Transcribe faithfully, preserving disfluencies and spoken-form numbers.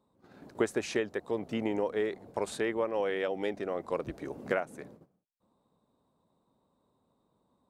queste scelte continuino e proseguano e aumentino ancora di più. Grazie.